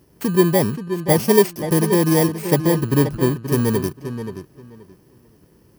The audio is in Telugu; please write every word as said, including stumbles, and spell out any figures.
బృందం స్పెషలిస్ట్ టెరిటోరియల్ సెటిల్డ్ గ్రూప్ కు చెందినది.